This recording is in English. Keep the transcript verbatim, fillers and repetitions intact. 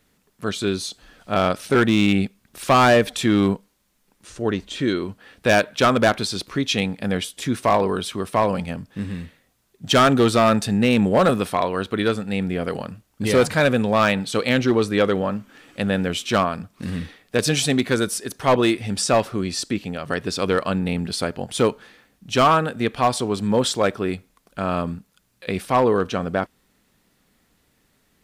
verses uh, thirty-five to forty-two, that John the Baptist is preaching and there's two followers who are following him. Mm-hmm. John goes on to name one of the followers, but he doesn't name the other one. Yeah. So it's kind of in line. So Andrew was the other one, and then there's John. Mm-hmm. That's interesting because it's it's probably himself who he's speaking of, right? This other unnamed disciple. So John the Apostle was most likely um, a follower of John the Baptist.